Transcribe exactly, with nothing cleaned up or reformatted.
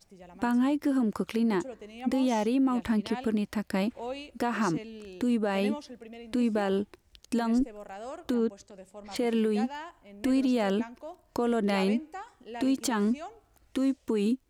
बाङाइ गोहोम खोख्लैना दैयारि मावथांखिफोरनि थाखाय गाहाम तुईबाई, तुईबाल, त्लं, तुत, शेरलुई, तुईरियाल, कल'डाइन, तुईचां, तुईपुई,